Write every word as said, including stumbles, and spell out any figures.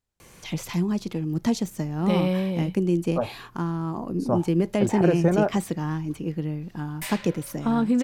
잘 사용하지를 못하셨어요. 네. 예, 근데 이제 어, 이제 몇 달 전에 이제 가스가 이제 이거를 어, 받게 됐어요. 아, 굉장히